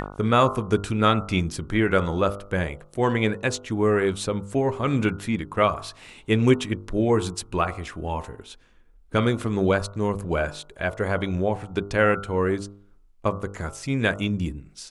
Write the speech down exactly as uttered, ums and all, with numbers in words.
The mouth of the Tunantins appeared on the left bank, forming an estuary of some four hundred feet across, in which it pours its blackish waters. Coming from the west-northwest, after having watered the territories of the Casina Indians,